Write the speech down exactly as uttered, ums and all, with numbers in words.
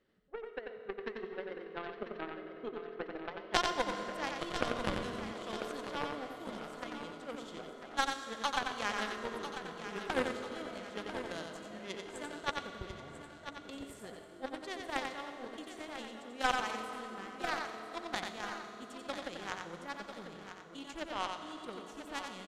当我们在一九九零年首次招募妇女参与研究时，当时澳大利亚人工作于二十六年之后的今日相当的不同。因此，我们正在招募一千名主要来自南亚、东南亚以及东北亚国家的妇女，以确保一九七三年